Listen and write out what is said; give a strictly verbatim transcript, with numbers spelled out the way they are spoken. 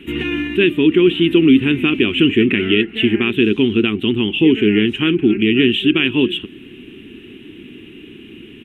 在佛州西棕榈滩发表胜选感言，七十八岁的共和党总统候选人川普连任失败后